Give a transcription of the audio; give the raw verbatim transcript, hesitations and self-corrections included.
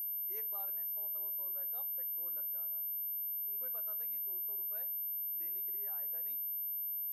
एक बार में सौ सवा सौ रुपए का पेट्रोल लग जा रहा था। उनको ही पता था कि दो सौ रुपए लेने के लिए आएगा नहीं